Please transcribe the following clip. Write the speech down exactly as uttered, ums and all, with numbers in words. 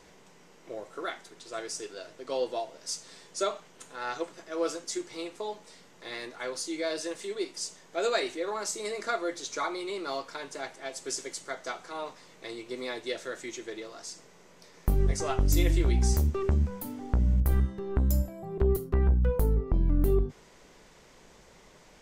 more correct, which is obviously the, the goal of all this. So, I uh, hope it wasn't too painful, and I will see you guys in a few weeks. By the way, if you ever want to see anything covered, just drop me an email, contact at specifics prep dot com, and you can give me an idea for a future video lesson. Thanks a lot. See you in a few weeks.